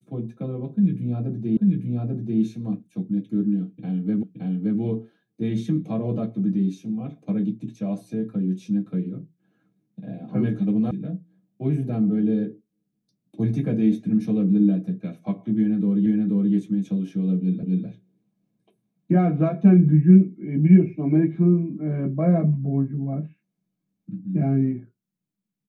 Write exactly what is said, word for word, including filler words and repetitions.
politikalara bakınca dünyada bir değişim, dünyada bir değişim var. Çok net görünüyor. Yani ve yani ve bu değişim para odaklı bir değişim var. Para gittikçe Asya'ya kayıyor, Çin'e kayıyor. Ee, Amerika'da bunlar. O yüzden böyle politika değiştirmiş olabilirler tekrar. Farklı bir yöne doğru yöne doğru geçmeye çalışıyor olabilirler. Ya zaten gücün biliyorsun Amerika'nın e, bayağı bir borcu var. Hı hı. Yani